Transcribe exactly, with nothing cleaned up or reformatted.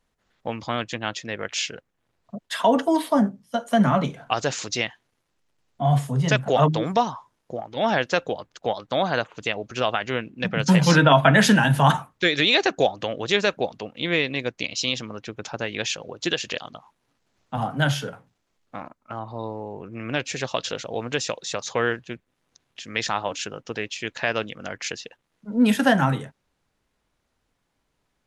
我们朋友经常去那边吃潮州算在在哪里啊？啊，在福建，哦，福建在菜啊，我广东吧？广东还是在广广东还是在福建？我不知道，反正就是那边的菜系。不不知道，反正是南方。对对，应该在广东，我记得在广东，因为那个点心什么的，就跟他在一个省，我记得是这样的。啊，那是嗯，然后你们那儿确实好吃的少，我们这小小村儿就就没啥好吃的，都得去开到你们那儿吃去。你是在哪里？